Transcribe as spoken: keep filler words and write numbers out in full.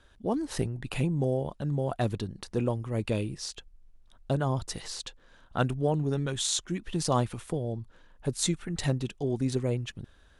One thing became more and more evident the longer I gazed. An artist, and one with a most scrupulous eye for form, had superintended all these arrangements.